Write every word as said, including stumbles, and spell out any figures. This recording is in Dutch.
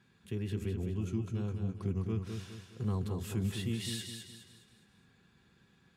Er is er veel onderzoek naar hoe kunnen we een aantal functies